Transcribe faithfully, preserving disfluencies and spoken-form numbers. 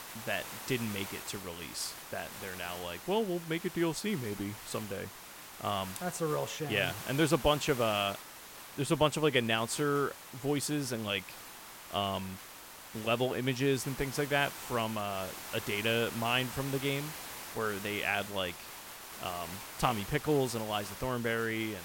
that didn't make it to release, that they're now like, well, we'll make it D L C maybe someday. Um, That's a real shame. Yeah, and there's a bunch of uh, there's a bunch of like announcer voices and like um, level images and things like that from uh, a data mine from the game, where they add like um, Tommy Pickles and Eliza Thornberry and